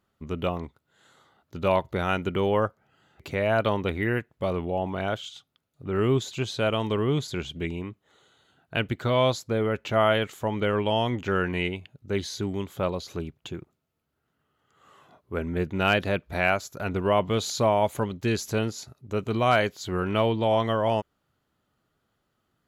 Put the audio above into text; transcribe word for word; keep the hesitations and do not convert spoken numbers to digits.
The dog. The dog behind the door. The cat on the hearth by the wall mast. The rooster sat on the rooster's beam. And because they were tired from their long journey, they soon fell asleep too. When midnight had passed, and the robbers saw from a distance that the lights were no longer on,